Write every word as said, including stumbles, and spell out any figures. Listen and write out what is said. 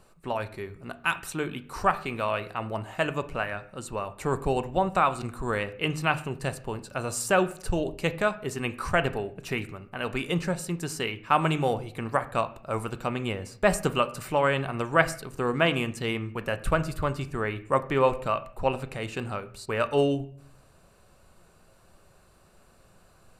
Vlaicu, an absolutely cracking guy and one hell of a player as well. To record one thousand career international test points as a self-taught kicker is an incredible achievement, and it'll be interesting to see how many more he can rack up over the coming years. Best of luck to Florian and the rest of the Romanian team with their twenty twenty-three Rugby World Cup qualification hopes. We are all